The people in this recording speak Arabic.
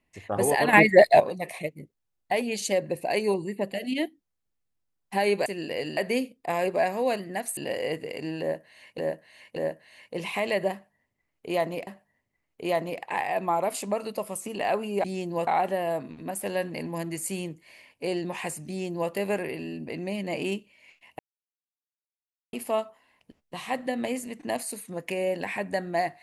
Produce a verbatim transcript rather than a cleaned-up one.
بس فهو انا برضو. عايزه اقول لك حاجه، اي شاب في اي وظيفه تانية هيبقى ال- ال- ده هيبقى هو نفس ال- ال- ال- الحاله ده يعني. يعني ما اعرفش برضو تفاصيل قوي على مثلا المهندسين، المحاسبين، whatever المهنه ايه، وظيفة لحد ما يثبت نفسه في مكان، لحد ما